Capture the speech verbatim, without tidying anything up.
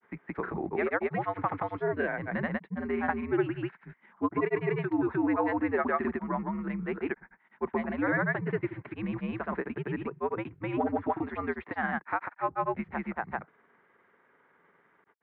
Mexico. Yeah, everyone found the net, and they had him released. Well, they didn't do who we all did the wrong thing later. But when I learned that this game came out of it, it made me want to understand how this has happened.